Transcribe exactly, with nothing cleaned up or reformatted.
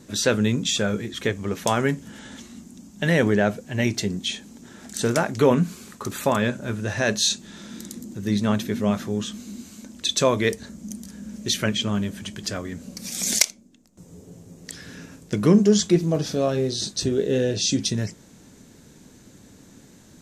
a seven inch, so it's capable of firing, and here we'd have an eight inch. So that gun could fire over the heads of these ninety-fifth Rifles to target this French Line Infantry Battalion. The gun does give modifiers to uh, shooting at